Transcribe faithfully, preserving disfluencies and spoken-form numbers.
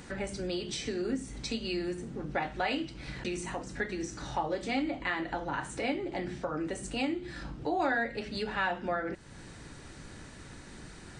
Therapist may choose to use red light. This helps produce collagen and elastin and firm the skin. Or if you have more of an